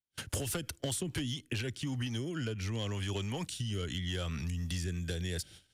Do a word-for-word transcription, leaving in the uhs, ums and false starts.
Prophète en son pays, Jackie Oubino, l'adjoint à l'environnement qui, euh, il y a une dizaine d'années,